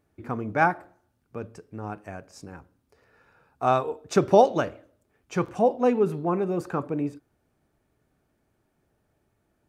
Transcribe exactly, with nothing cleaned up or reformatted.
coming back, but not at Snap. Uh, Chipotle. Chipotle was one of those companies